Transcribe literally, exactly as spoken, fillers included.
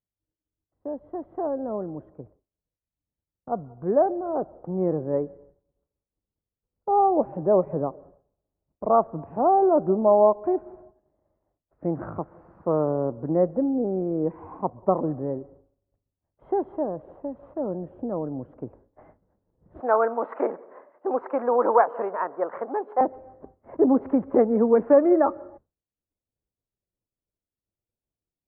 شنو هو المشكل؟ بلا ما تنيرفي اه وحده وحده راه في بحال هاد المواقف فين خاص بنادم يحضر البال. شا شا شا شا شنو هو المشكل؟ شنو هو المشكل؟ المشكل الاول هو عشرين عام ديال الخدمه مشات، المشكل الثاني هو الفاميله.